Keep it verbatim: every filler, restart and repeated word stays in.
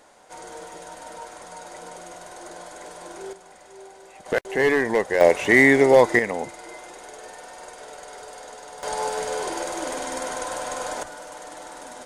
Spectators, look out, see the volcano.